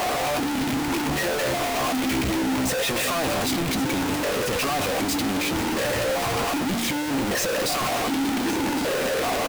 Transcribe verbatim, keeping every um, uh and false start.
Section five asks you to begin with the driver installation. Reach you in the